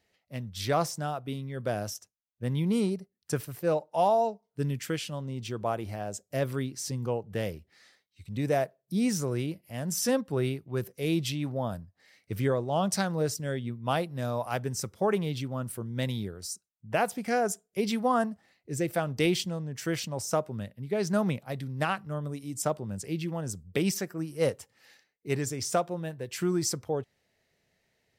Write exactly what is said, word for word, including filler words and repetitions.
and just not being your best than you need to fulfill all the nutritional needs your body has every single day. You can do that easily and simply with A G one. If you're a longtime listener, you might know I've been supporting A G one for many years. That's because A G one is a foundational nutritional supplement. And you guys know me, I do not normally eat supplements. A G one is basically it. It is a supplement that truly supports